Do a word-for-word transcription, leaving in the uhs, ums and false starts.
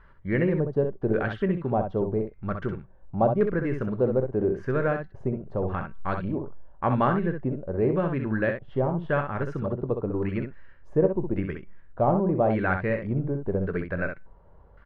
இணையமைச்சர் திரு அஸ்வினி குமார் சௌபே மற்றும் மத்திய பிரதேச முதல்வர் திரு சிவராஜ் சிங் சௌஹான் ஆகியோர் அம்மாநிலத்தின் ரேவாவில் உள்ள ஷியாம் ஷா அரசு மருத்துவக் கல்லூரியின் சிறப்பு பிரிவை காணொலி வாயிலாக இன்று திறந்து வைத்தனர்.